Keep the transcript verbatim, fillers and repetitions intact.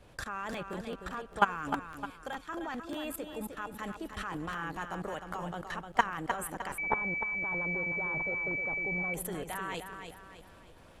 ค้าในพื้นที่ภาคกลางกระทั่งวันที่สิบกุมภาพันธ์ที่ผ่านมาค่ะตำรวจกองบังคับการก็สกัดกั้นการลำเลียงยาเสพติดจับกุมนายสื่อได้